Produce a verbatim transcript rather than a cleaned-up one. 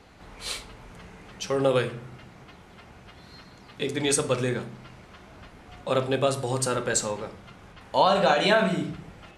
छोड़ना भाई, एक दिन ये सब बदलेगा और अपने पास बहुत सारा पैसा होगा और गाड़ियां भी।